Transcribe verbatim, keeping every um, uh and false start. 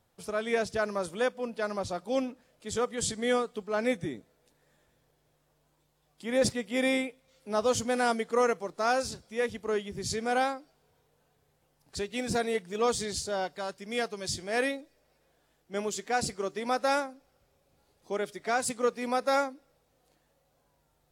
Αυστραλίας και αν μας βλέπουν και αν μας ακούν και σε όποιο σημείο του πλανήτη. Κυρίες και κύριοι, να δώσουμε ένα μικρό ρεπορτάζ τι έχει προηγηθεί σήμερα. Ξεκίνησαν οι εκδηλώσεις κατά τη μία το μεσημέρι με μουσικά συγκροτήματα, χορευτικά συγκροτήματα,